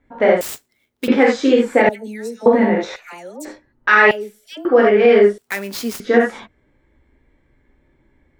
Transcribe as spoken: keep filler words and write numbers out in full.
this because she is seven years old and a child. I think what it is, I mean, she's just